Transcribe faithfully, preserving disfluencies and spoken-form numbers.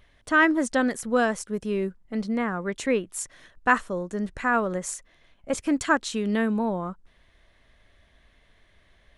Time has done its worst with you, and now retreats, baffled and powerless. It can touch you no more.